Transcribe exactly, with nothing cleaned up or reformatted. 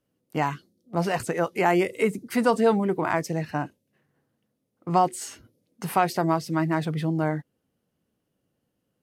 Ja, was echt heel... Ja, je, ik vind het altijd heel moeilijk om uit te leggen wat de Five Star Mastermind nou zo bijzonder